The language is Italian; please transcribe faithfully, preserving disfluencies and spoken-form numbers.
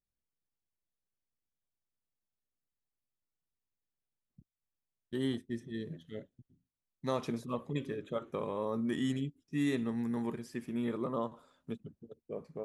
Sì, sì, sì, cioè. No, ce ne sono alcuni che, certo, inizi e non, non vorresti finirlo, no? Mi è successo, tipo,